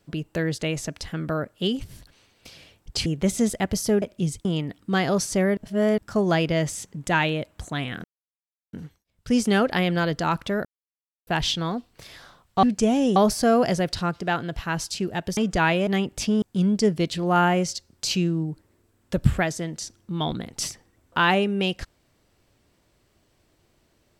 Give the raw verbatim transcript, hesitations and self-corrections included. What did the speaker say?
be Thursday, September eighth. This is episode is in my ulcerative colitis diet plan. Please note, I am not a doctor or professional. Today, also, as I've talked about in the past two episodes, my diet nineteen individualized to the present moment. I make